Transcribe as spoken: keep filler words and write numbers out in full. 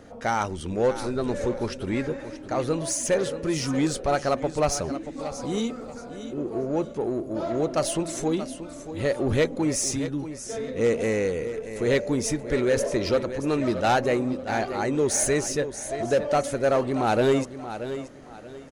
carros, motos ainda não foi construída, causando sérios prejuízos para aquela população. E o, o, outro, o, o outro assunto foi o reconhecido, é, é, foi reconhecido pelo S T J por unanimidade a, a, a inocência do deputado federal Guimarães.